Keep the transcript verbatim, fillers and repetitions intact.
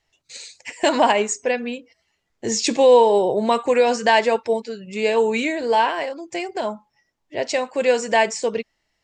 Mas pra mim, tipo, uma curiosidade ao ponto de eu ir lá, eu não tenho, não. Já tinha uma curiosidade sobre.